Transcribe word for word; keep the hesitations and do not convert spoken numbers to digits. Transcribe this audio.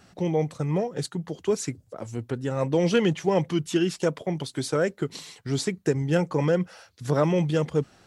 camp d'entraînement, est-ce que pour toi, c'est, je ne veux pas dire un danger, mais tu vois, un petit risque à prendre? Parce que c'est vrai que je sais que tu aimes bien quand même vraiment bien préparer